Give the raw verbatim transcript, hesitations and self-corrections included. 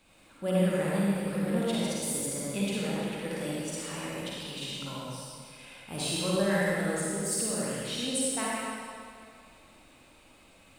When her run in the criminal justice system interrupted her latest higher education goals. As you will learn from Elizabeth's story, she is fact